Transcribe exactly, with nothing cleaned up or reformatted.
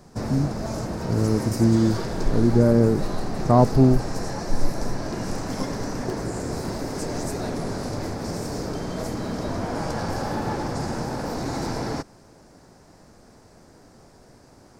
kdy lidé chápou,